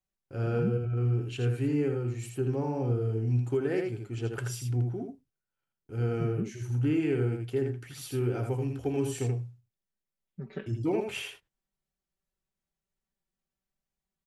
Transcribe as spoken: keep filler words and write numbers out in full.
Euh, j'avais euh, justement euh, une collègue que j'apprécie beaucoup. Euh, Mhm. je voulais euh, qu'elle puisse euh, avoir une promotion. Ok. Et donc,